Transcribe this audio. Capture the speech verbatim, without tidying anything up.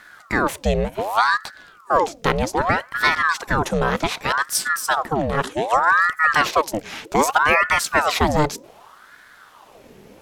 auf dem Weg und dann ist nur fast automatisch eine Zinssenkung nach Juni unterstützen. Das ist genau das, was ich schon seit